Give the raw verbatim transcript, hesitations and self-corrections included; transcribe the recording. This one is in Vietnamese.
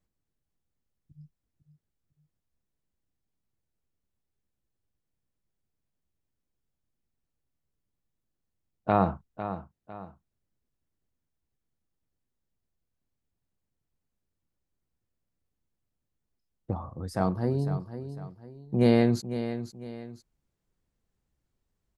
À, à, à. Trời ơi, sao anh thấy nghe nghe nghe